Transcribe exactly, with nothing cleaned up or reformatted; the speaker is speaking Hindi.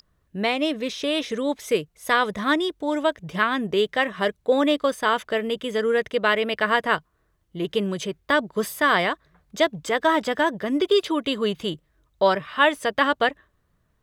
मैंने विशेष रूप से सावधानीपूर्वक ध्यान देकर हर कोने को साफ करने की जरूरत के बारे में कहा था, लेकिन मुझे तब गुस्सा आया जब जगह जगह गंदगी छूटी हुई थी और हर सतह पर।